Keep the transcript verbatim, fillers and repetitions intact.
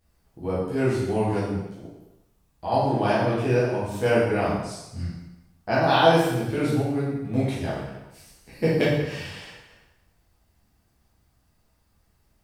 وبيرز مورجان عمره ما يعمل كده on fair grounds. انا عارف ان بيرز مورجان ممكن يعمل